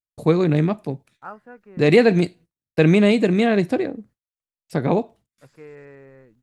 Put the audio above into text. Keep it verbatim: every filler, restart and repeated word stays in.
juego y no hay más, po. Ah, o sea que... Debería terminar. Termina ahí, termina la historia. Se acabó. Es que